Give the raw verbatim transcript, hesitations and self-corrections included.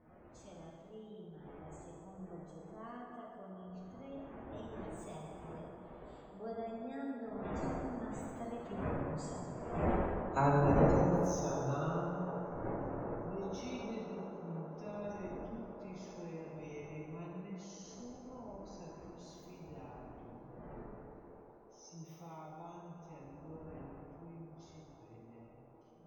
C'è la prima e la seconda giocata con il tre e il sette, guadagnando una somma strepitosa. Alla terza mano decide di puntare tutti i suoi averi, ma nessuno osa più sfidarlo. Si fa avanti allora il principe vecchio.